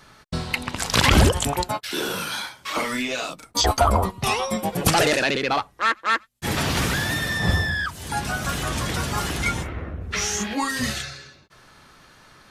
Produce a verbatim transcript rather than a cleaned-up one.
Hurry up. Sweet.